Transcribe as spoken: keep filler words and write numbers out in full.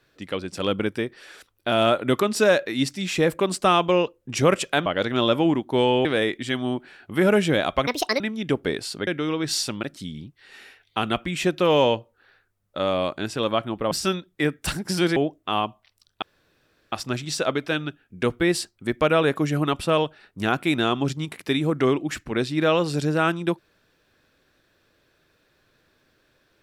té kauzy celebrity. Uh, dokonce jistý šéf-konstábl George M. a řekne levou rukou, že mu vyhrožuje a pak napíše anonymní dopis, ve které Doyleovi smrtí a napíše to uh, jen si levák neupravil. Je tak zřivou a, a snaží se, aby ten dopis vypadal jako, že ho napsal nějaký námořník, který ho Doyle už podezíral z řezání do